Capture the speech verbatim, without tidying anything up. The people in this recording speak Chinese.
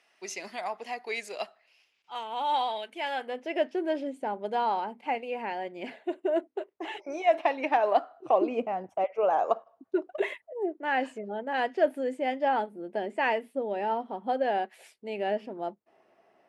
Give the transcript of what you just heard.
不行，然后不太规则。哦，天呐，那这个真的是想不到啊，太厉害了你！你也太厉害了，好厉害，你猜出来了。那行，那这次先这样子，等下一次我要好好的那个什么